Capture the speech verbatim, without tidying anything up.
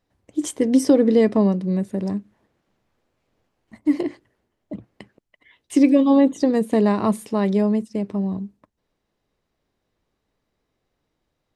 Hiç de bir soru bile yapamadım mesela. Trigonometri mesela asla. Geometri yapamam.